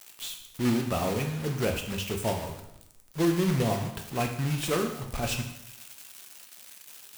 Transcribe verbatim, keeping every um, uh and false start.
Who, bowing, addressed Mister Fogg. "Were you not, like me, sir, a passenger